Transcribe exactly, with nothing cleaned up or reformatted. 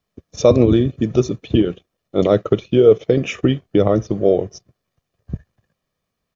Suddenly he disappeared, and I could hear a faint shriek behind the walls.